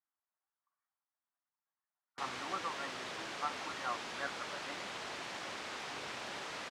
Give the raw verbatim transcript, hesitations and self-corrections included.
Ambdues organitzacions van guanyar el comerç de patents